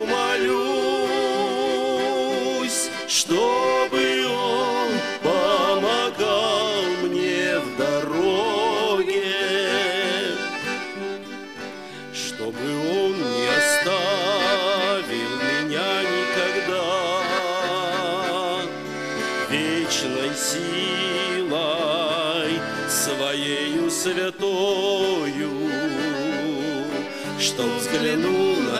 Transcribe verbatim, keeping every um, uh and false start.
Молюсь, чтобы Он помогал мне в дороге, чтобы Он не оставил меня никогда. Вечной силой Своею святою, чтоб взглянул на